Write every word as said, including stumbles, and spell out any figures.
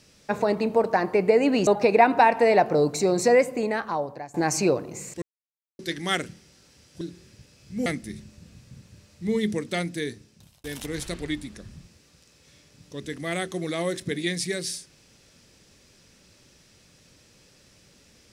Una fuente importante de divisas, que gran parte de la producción se destina a otras naciones. Tecmar, muy importante, muy importante dentro de esta política. Cotecmar ha acumulado experiencias